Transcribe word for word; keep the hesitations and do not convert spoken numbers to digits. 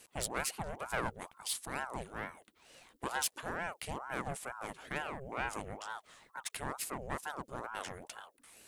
His muscular development was fairly late, but his power came rather from that higher moving weight which comes from living above his routine.